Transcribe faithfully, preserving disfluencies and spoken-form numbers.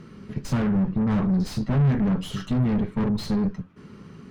Официальное пленарное заседание для обсуждения реформы Совета.